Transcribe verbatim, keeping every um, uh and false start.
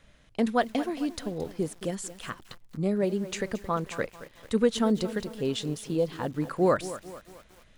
And whatever he told, his guest capped, narrating trick upon trick, to which on different occasions he had had recourse.